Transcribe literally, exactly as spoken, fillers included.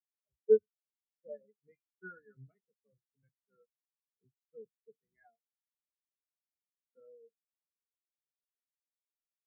this way, make sure your microphone connector is still sticking out. So